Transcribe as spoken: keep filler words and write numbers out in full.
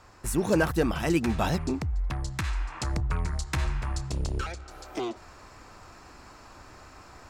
Suche nach dem heiligen Balken?